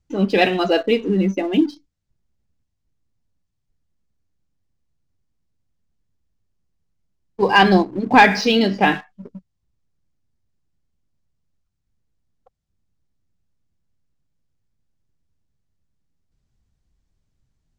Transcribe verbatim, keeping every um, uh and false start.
Não tiveram umas atritos inicialmente? Ah, não. Um quartinho, tá.